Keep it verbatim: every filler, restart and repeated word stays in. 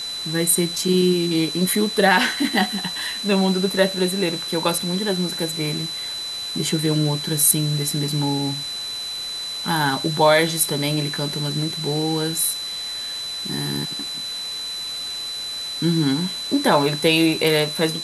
Vai ser te infiltrar no mundo do trap brasileiro, porque eu gosto muito das músicas dele. Deixa eu ver um outro assim, desse mesmo. Ah, o Borges também, ele canta umas muito boas. Uhum. Então, ele tem. Ele faz